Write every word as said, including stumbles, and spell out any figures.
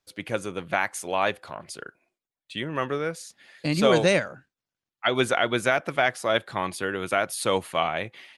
because of the Vax Live concert. Do you remember this? And so, you were there. I was I was at the Vax Live concert. It was at SoFi,